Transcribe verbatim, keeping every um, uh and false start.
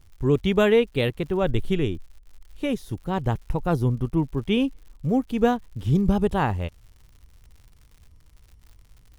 প্ৰতিবাৰেই কেৰ্কেটুৱা দেখিলেই সেই চোকা দাঁত থকা জন্তুটোৰ প্ৰতি মোৰ কিবা ঘিণ ভাৱ এটা আহে।